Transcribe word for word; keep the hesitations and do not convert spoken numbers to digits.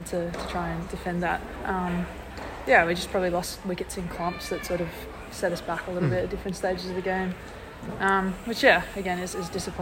to, to try and defend that. Um, yeah, we just probably lost wickets in clumps that sort of set us back a little mm. bit at different stages of the game, um, which, yeah, again, is, is disappointing.